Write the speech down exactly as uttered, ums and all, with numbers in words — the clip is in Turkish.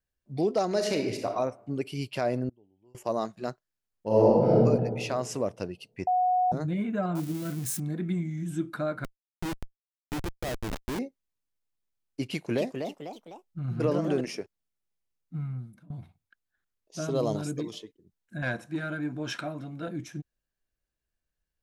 Burada ama şey işte altındaki hikayenin doluluğu falan filan. O öyle bir şansı var tabii ki Peter'ın. Neydi abi bunların isimleri? Bir yüzük K K. İki kule. İki kule. İki kule. İki kule. Kralın dönüşü. Hmm, tamam. Sıralaması da bu şekilde. Evet, bir ara bir boş kaldığımda üçün